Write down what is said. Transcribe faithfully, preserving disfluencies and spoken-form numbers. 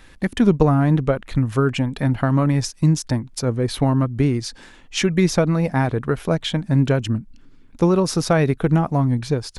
if to the blind but convergent and harmonious instincts of a swarm of bees should be suddenly added reflection and judgment, the little society could not long exist.